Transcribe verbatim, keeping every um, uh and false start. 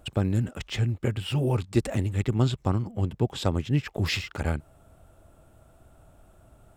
پننین أچھن پیٹھ زور دِتھ انہِ گٕٹہِ منز پنُن اوند پوٚک سمجھنٕچ کوٗشش کران ۔